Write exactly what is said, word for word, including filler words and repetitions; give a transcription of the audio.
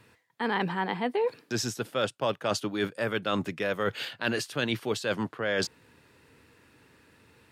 And I'm Hannah Heather. This is the first podcast that we've ever done together, and it's twenty-four seven prayers.